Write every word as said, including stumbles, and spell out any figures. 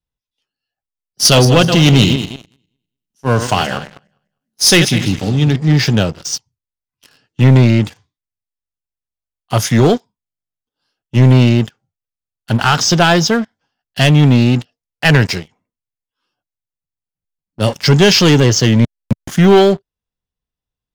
So what do you need for a fire? Safety people, you, you should know this. You need a fuel, you need an oxidizer, and you need energy. Now, traditionally, they say you need fuel,